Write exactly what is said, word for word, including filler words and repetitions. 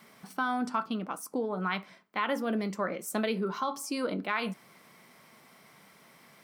phone, talking about school and life. That is what a mentor is. Somebody who helps you and guides